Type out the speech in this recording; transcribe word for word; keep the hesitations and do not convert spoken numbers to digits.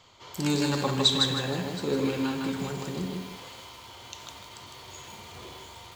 News ಅನ್ನು publish ಮಾಡಿದ್ದಾರೆ. So ಇದ್ರ ಮೇಲೆ ನಾನು ಕ್ಲಿಕ್ ಮಾಡ್ತೀನಿ.